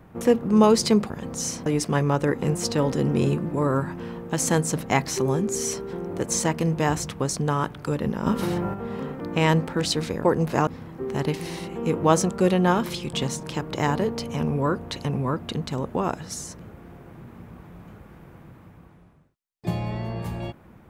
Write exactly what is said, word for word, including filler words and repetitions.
The most important values my mother instilled in me were a sense of excellence, that second best was not good enough, and persevere. Important value that if it wasn't good enough, you just kept at it and worked and worked until it was.